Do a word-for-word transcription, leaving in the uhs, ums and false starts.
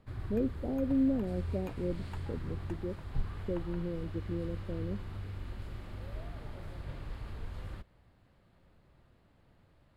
No starving now, Catwood, said Mister Dick, shaking hands with me in a corner.